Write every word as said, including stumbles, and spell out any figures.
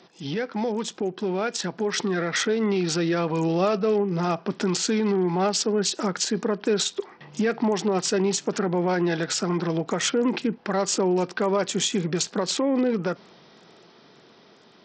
Як могуць паўплываць апошнія рашэнні і заявы ўладаў на патэнцыйную масавасць акцый пратэсту? Як можна ацаніць патрабаванне Александра Лукашэнкі працаўладкаваць усіх беспрацоўных да